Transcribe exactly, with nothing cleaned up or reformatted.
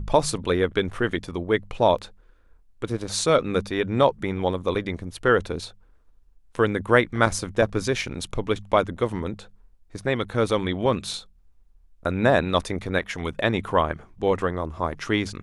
possibly have been privy to the Whig plot, but it is certain that he had not been one of the leading conspirators, for in the great mass of depositions published by the government, his name occurs only once, and then not in connection with any crime bordering on high treason.